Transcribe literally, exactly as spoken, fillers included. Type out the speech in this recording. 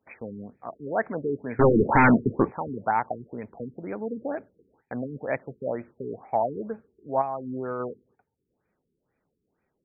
Uh, the recommendation is really to time, time to back off the intensity a little bit and not to exercise so hard while you're